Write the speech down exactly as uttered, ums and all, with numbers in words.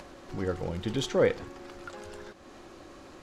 we are going to destroy it.